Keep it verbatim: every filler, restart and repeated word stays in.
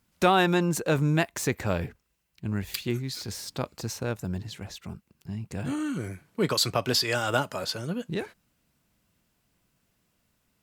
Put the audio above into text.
Diamonds of Mexico and refused to stop to serve them in his restaurant. There you go. Oh, we got some publicity out of that by the sound of it. Yeah.